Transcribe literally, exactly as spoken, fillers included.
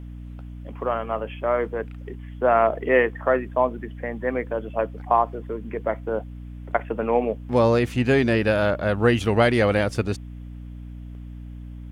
and put on another show. But it's uh, yeah, it's crazy times with this pandemic. I just hope it passes so we can get back to back to the normal. Well, if you do need a, a regional radio announcer to